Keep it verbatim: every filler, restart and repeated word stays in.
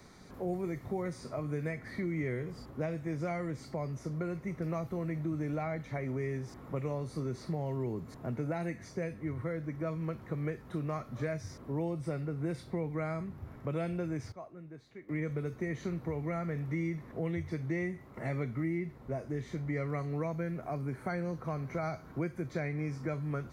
over the course of the next few years that it is our responsibility to not only do the large highways but also the small roads. And to that extent, you've heard the government commit to not just roads under this program, but under the Scotland District Rehabilitation Programme. Indeed, only today I have agreed that there should be a round robin of the final contract with the Chinese government